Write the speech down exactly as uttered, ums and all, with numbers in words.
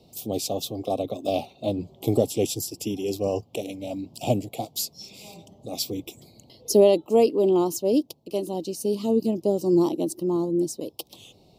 for myself, so I'm glad I got there. And congratulations to T D as well, getting um, one hundred caps last week. So we had a great win last week against R G C. How are we going to build on that against Carmarthen this week?